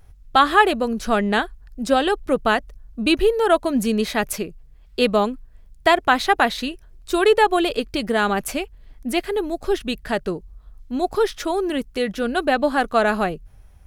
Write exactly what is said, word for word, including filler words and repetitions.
পাহাড় এবং ঝর্ণা, জলপ্রপাত বিভিন্ন রকম জিনিস আছে এবং তার পাশাপাশি চড়িদা বলে একটি গ্রাম আছে যেখানে মুখোশ বিখ্যাত, মুখোশ ছৌ নৃত্যের জন্য ব্যবহার করা হয়।